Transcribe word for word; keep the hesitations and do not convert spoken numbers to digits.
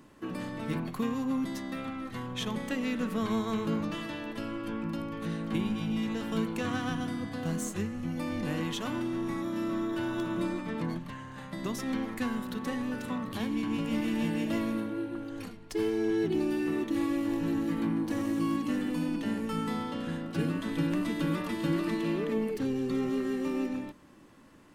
Écoute chanter le vent, il regarde passer les gens. Dans son cœur tout est tranquille.